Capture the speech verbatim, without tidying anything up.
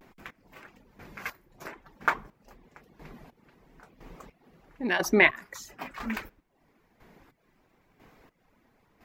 And that's Max.